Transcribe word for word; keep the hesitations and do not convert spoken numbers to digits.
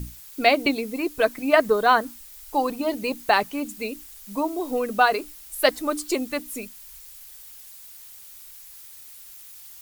ਮੈਂ ਡਿਲੀਵਰੀ ਪ੍ਰਕਿਰਿਆ ਦੌਰਾਨ ਕੋਰੀਅਰ ਦੇ ਪੈਕੇਜ ਦੇ ਗੁੰਮ ਹੋਣ ਬਾਰੇ ਸੱਚਮੁੱਚ ਚਿੰਤਤ ਸੀ।